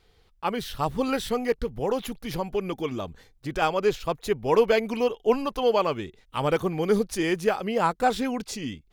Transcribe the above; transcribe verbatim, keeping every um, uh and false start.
আমি সাফল্যের সঙ্গে একটা বড় চুক্তি সম্পন্ন করলাম, যেটা আমাদের সবচেয়ে বড় ব্যাঙ্কগুলোর অন্যতম বানাবে। আমার এখন মনে হচ্ছে যে আমি আকাশে উড়ছি।